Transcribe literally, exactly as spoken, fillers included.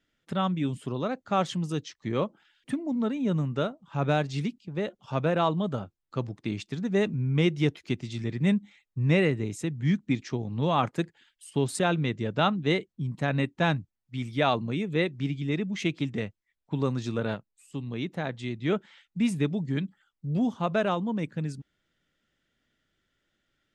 bir unsur olarak karşımıza çıkıyor. Tüm bunların yanında habercilik ve haber alma da kabuk değiştirdi ve medya tüketicilerinin neredeyse büyük bir çoğunluğu artık sosyal medyadan ve internetten bilgi almayı ve bilgileri bu şekilde kullanıcılara sunmayı tercih ediyor. Biz de bugün bu haber alma mekanizması